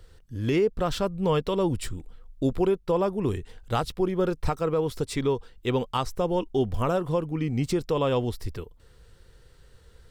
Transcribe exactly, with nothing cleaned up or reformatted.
লে প্রাসাদ নয় তলা উঁচু। উপরের তলাগুলোয় রাজপরিবারের থাকার ব্যবস্থা ছিল এবং আস্তাবল ও ভাঁড়ার ঘরগুলি নীচের তলায় অবস্থিত।